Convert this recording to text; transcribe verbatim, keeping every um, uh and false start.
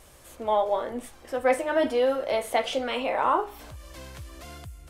small ones. So first thing I'm gonna do is section my hair off.